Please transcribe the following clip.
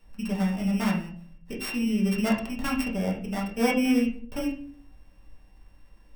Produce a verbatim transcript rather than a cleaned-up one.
began in a manner that she knew was not to be contradicted without ordinary